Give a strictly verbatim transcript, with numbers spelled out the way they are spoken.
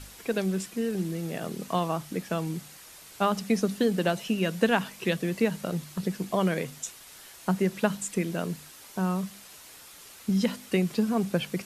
den beskrivningen av att liksom, ja, att det finns något fint i det att hedra kreativiteten, att liksom honor it, att ge plats till den. Ja. Jätteintressant perspektiv.